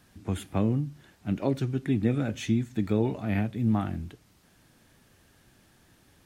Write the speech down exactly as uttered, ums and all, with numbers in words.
postpone, and ultimately never achieve the goal I had in mind.